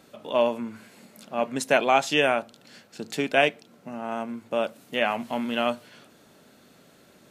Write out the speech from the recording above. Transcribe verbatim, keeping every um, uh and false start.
Um, I missed that last year. It's a toothache, um, but yeah, I'm, I'm you know.